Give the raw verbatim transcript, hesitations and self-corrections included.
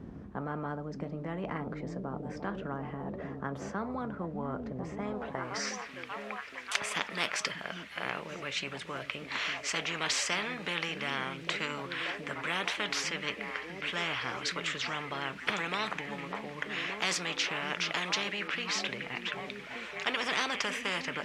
And my mother was getting very anxious about the stutter I had, and someone who worked in the same place, sat next to her, uh, where she was working, said, "You must send Billy down to the Bradford Civic Playhouse," which was run by a remarkable woman called Esme Church and J B Priestley, actually. And it was an amateur theatre, but